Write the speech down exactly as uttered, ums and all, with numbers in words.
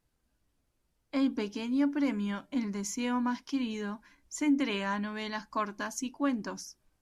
El pequeño premio "El deseo más querido" se entrega a novelas cortas y cuentos.